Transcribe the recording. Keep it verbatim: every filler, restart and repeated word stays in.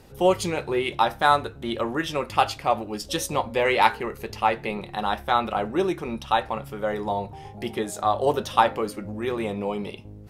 Fortunately, I found that the original touch cover was just not very accurate for typing, and I found that I really couldn't type on it for very long because uh, all the typos would really annoy me.